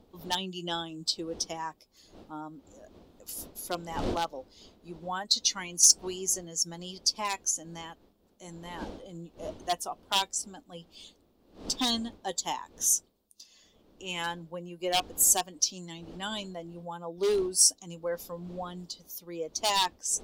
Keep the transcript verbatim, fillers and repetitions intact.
ninety-nine to attack um, f- from that level. You want to try and squeeze in as many attacks in that, in that, and that's approximately ten attacks. And when you get up at seventeen ninety-nine, then you want to lose anywhere from one to three attacks